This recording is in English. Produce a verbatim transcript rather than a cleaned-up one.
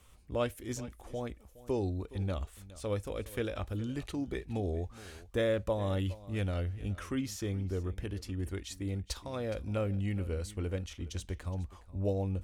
Life isn't quite full enough, so I thought I'd fill it up a little bit more, thereby, you know, increasing the rapidity with which the entire known universe will eventually just become one